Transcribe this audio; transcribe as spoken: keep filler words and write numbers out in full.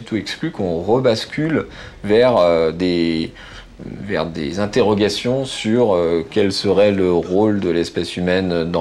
Tout exclu qu'on rebascule vers euh, des... vers des interrogations sur euh, quel serait le rôle de l'espèce humaine dans